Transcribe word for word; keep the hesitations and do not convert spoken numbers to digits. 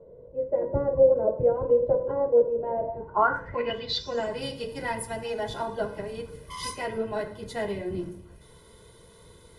Hiszen pár hónapja még csak álmodni mertük azt, hogy az iskola régi kilencven éves ablakait sikerül majd kicserélni.